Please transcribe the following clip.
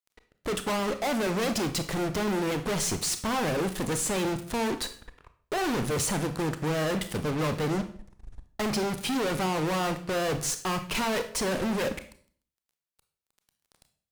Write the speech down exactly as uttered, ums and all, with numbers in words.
But while ever ready to condemn the aggressive sparrow for the same fault, all of us have a good word for the robin, and in few of our wild birds are character and rep